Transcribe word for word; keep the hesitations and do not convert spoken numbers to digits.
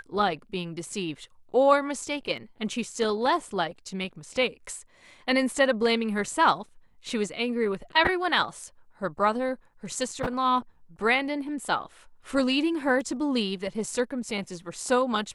like being deceived or mistaken, and she still less liked to make mistakes. And instead of blaming herself, she was angry with everyone else, her brother, her sister-in-law, Brandon himself, for leading her to believe that his circumstances were so much